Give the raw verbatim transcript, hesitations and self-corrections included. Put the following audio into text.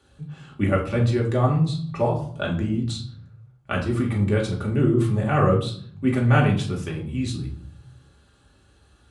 We have plenty of guns, cloth, and beads, and if we can get a canoe from the Arabs, we can manage the thing easily.